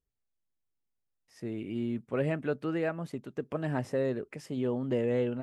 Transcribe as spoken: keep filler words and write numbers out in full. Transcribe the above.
Sí, y por ejemplo, tú digamos, si tú te pones a hacer, qué sé yo, un deber, una